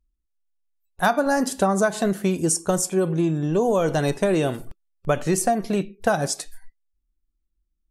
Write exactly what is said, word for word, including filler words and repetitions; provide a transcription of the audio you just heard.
Avalanche transaction fee is considerably lower than Ethereum, but recently touched